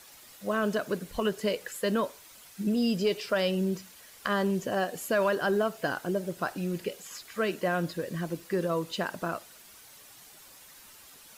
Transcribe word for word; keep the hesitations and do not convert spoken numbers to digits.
wound up with the politics. They're not media trained. And uh, so I, I love that. I love the fact you would get straight down to it and have a good old chat about